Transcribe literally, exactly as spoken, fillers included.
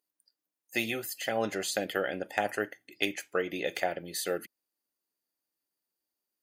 The Youth Challenger Center and the Patrick H. Brady Academy serve